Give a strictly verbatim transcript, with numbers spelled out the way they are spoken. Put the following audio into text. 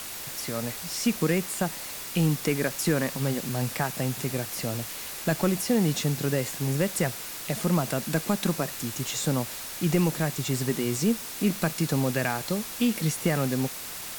Sicurezza e integrazione, o meglio mancata integrazione. La coalizione di centrodestra in Svezia è formata da quattro partiti. Ci sono i democratici svedesi, il partito moderato, i cristiano-democratici